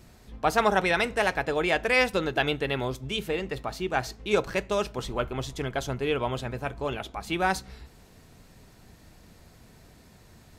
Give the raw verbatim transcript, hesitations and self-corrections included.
Pasamos rápidamente a la categoría tres, donde también tenemos diferentes pasivas y objetos. Pues igual que hemos hecho en el caso anterior, vamos a empezar con las pasivas.